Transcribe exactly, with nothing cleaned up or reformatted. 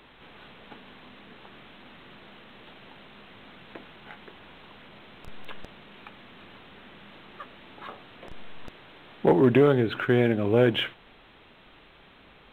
What we're doing is creating a ledge